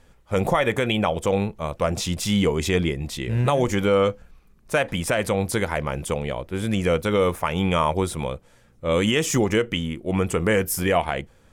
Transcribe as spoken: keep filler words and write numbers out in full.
很快的跟你脑中呃短期记忆有一些连接。嗯、那我觉得在比赛中这个还蛮重要的，就是你的这个反应啊或者什么，呃，也许我觉得比我们准备的资料还